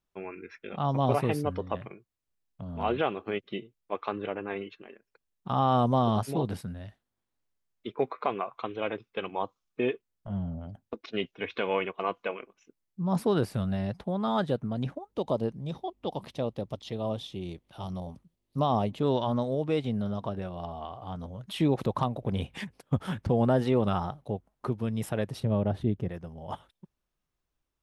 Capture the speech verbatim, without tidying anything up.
と思うんですけど、あ、そまあ、こらそうで辺だすね。と多分、もうアうん。ジアの雰囲気は感じられないじゃないですか。ああ、まあ、そう僕もですね。異国感が感じられるっていうのもあって、うん。こっちに行ってる人が多いのかなって思います。まあそうですよね。東南アジアって、まあ日本とかで、日本とか来ちゃうとやっぱ違うし、あの、まあ一応、あの、欧米人の中では、あの、中国と韓国にと同じような、こう、区分にされてしまうらしいけれども、